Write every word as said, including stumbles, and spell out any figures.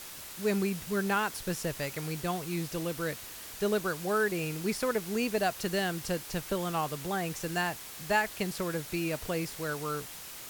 when we, we're not specific and we don't use deliberate deliberate wording, we sort of leave it up to them to, to fill in all the blanks, and that that can sort of be a place where we're